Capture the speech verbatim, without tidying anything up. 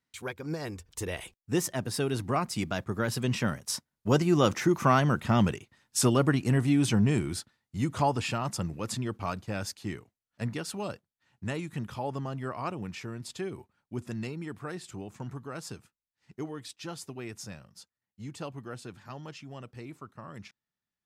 Recommend today. This episode is brought to you by Progressive Insurance. Whether you love true crime or comedy, celebrity interviews or news, you call the shots on what's in your podcast queue. And guess what? Now you can call them on your auto insurance too with the Name Your Price tool from Progressive. It works just the way it sounds. You tell Progressive how much you want to pay for car insurance.